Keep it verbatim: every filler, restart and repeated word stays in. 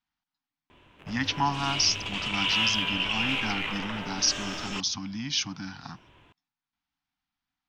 یک ماه است متوجه زگیل‌هایی در بیرون دستگاه تناسلی شده ام.